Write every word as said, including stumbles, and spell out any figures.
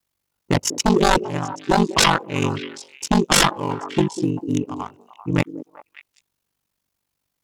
That's T A L E R A T R O P C E R. You may